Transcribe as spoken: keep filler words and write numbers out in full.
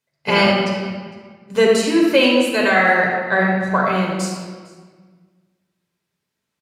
And the two things that are, are important